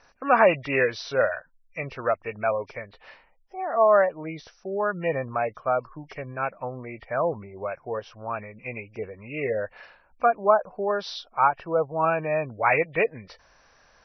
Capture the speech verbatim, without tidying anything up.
My dear sir, interrupted Mellowkent, there are at least four men in my club who can not only tell me what horse won in any given year, but what horse ought to have won and why it didn't.